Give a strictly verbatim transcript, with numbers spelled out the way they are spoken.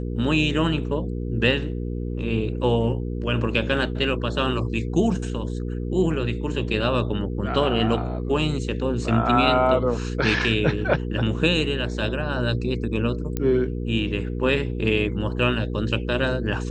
muy irónico ver, eh, o bueno, porque acá en la tele lo pasaban los discursos, uh, los discursos que daba como con toda la Claro, elocuencia, todo el sentimiento claro. de que la mujer era sagrada, que esto, que el otro, Sí, y después eh, mostraron la contracara, la